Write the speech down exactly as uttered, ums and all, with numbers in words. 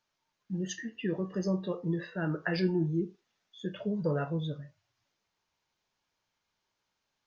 Une sculpture représentant une femme agenouillée se trouve dans la roseraie.